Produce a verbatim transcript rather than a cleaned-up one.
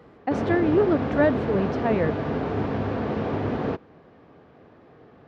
Esther, you look dreadfully tired.